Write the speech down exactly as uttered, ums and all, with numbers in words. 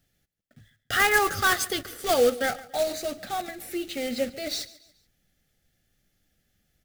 Pyroclastic flows are also common features of this